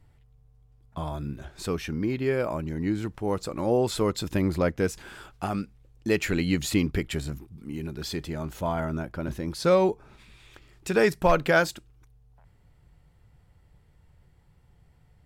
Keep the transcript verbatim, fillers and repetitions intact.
on social media, on your news reports, on all sorts of things like this. Um, literally, you've seen pictures of, you know, the city on fire and that kind of thing. So today's podcast,